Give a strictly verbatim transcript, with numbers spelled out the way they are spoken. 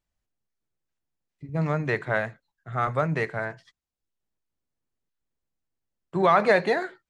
Season one देखा है। हाँ वन देखा है। टू आ गया क्या?